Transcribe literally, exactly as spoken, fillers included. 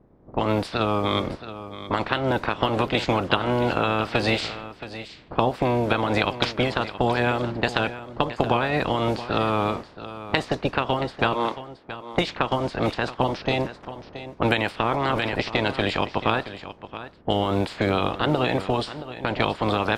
Und äh, man kann eine Cajon wirklich nur dann äh, für sich für sich kaufen, wenn man sie auch gespielt hat vorher. Deshalb kommt vorbei und äh, testet die Cajons. Wir haben zig Cajons im Testraum stehen. Und wenn ihr Fragen habt, ich stehe natürlich auch bereit. Und für andere Infos könnt ihr auf unserer Website